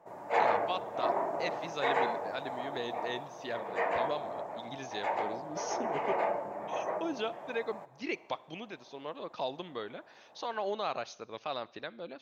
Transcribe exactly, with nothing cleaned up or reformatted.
What the F is alüminyum and C M dedi, tamam mı? İngilizce yapıyoruz biz. Hoca direkt, direkt bak bunu dedi, sonra kaldım böyle. Sonra onu araştırdı falan filan böyle.